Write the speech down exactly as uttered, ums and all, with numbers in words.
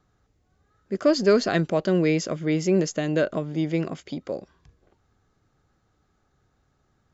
because those are important ways of raising the standard of living of people